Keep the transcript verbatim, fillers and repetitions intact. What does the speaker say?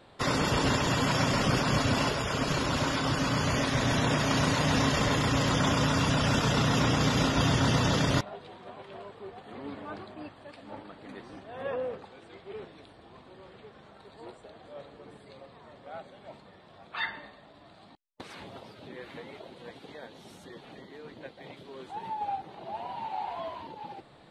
Veículos aqui, ó, C P oito tá perigoso aí.